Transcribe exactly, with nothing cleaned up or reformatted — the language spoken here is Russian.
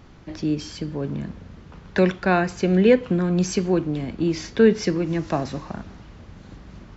есть сегодня. Только семь лет, но не сегодня. И стоит сегодня пазуха.